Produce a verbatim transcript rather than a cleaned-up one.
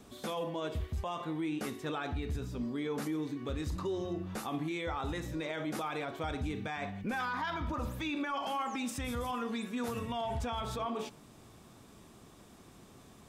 So much fuckery until I get to some real music, but it's cool. I'm here, I listen to everybody, I try to get back. Now, I haven't put a female R and B singer on the review in a long time, so I'm gonna